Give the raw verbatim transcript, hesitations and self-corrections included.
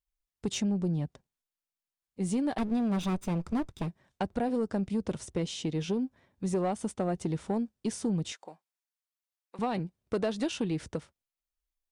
Почему бы нет? Зина одним нажатием кнопки отправила компьютер в спящий режим, взяла со стола телефон и сумочку. «Вань, подождешь у лифтов?»